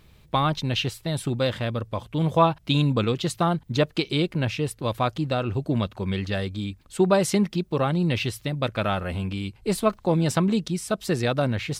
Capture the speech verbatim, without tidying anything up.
पाँच नशिस्तें सूबे खैबर पख्तूनख्वा, तीन बलोचिस्तान, जबकि एक नशिस्त वफाकी दारुल हुकूमत को मिल जाएगी। सूबा सिंध की पुरानी नशिस्तें बरकरार रहेंगी। इस वक्त कौमी असम्बली की सबसे ज्यादा नशिस्तें